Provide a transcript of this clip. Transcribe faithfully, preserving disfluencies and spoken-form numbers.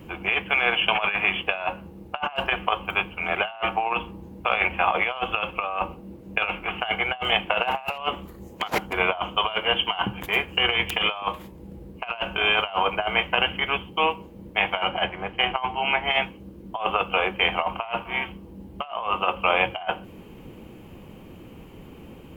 توی تونل شماره هجده تا حد فاصله تونل البرز تا انتهای آزاد را ترافیک سنگین مهتر هراز، مسیر رفت و برگشت محدوده سیرای چلاق، تردد روان در محور فیروزکوه، محور قدیم تهران بوم هند، آزادراه تهران پرویز و آزادراه قزوین.